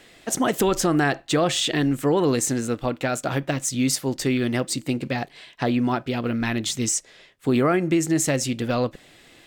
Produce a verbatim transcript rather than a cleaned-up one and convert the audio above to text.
That's my thoughts on that, Josh. And for all the listeners of the podcast, I hope that's useful to you and helps you think about how you might be able to manage this for your own business as you develop.